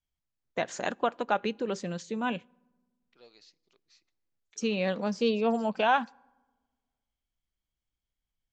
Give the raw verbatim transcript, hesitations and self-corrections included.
tercer, cuarto capítulo, si no estoy mal. Creo que sí, creo que sí. Creo Sí, algo recordar que así, sí, yo sí. como que, ah,